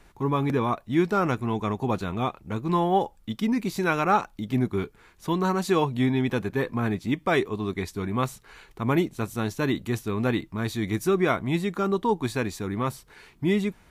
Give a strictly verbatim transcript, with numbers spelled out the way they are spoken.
この番組では U ターン酪農家のコバちゃんが酪農を息抜きしながら生き抜く、そんな話を牛乳に見立てて毎日一杯お届けしております。たまに雑談したりゲストを呼んだり、毎週月曜日はミュージック&トークしたりしております。ミュージック